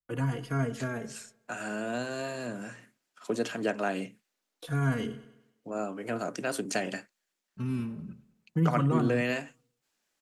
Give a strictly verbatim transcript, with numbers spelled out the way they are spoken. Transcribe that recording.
ไปได้ใช่ใช่อ่าคุณจะทำอย่างไรใช่ว้าวเป็นคำถามที่น่าสนใจนะอืมไม่มีก่อนคนรอดหรอกอื่นเลยนะ